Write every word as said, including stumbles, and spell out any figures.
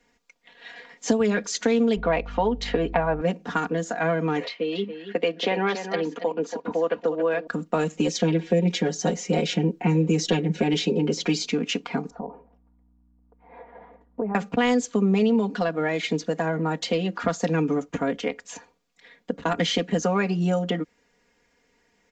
So we are extremely grateful to our event partners, R M I T, for their generous and important support of the work of both the Australian Furniture Association and the Australian Furnishing Industry Stewardship Council. We have plans for many more collaborations with R M I T across a number of projects. The partnership has already yielded